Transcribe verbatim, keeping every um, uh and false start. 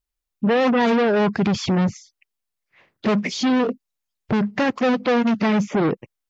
号外をお送りします。特集、物価高騰に対する